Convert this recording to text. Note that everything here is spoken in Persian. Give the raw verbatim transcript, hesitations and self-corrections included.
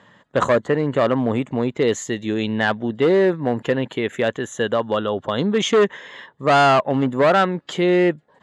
به خاطر اینکه حالا محیط محیط استدیویی نبوده ممکنه کیفیت صدا بالا و پایین بشه و امیدوارم که